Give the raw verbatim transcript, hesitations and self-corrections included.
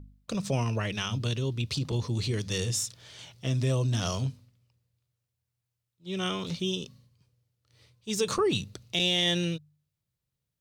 going to form right now, but it'll be people who hear this and they'll know, you know, he, he's a creep. And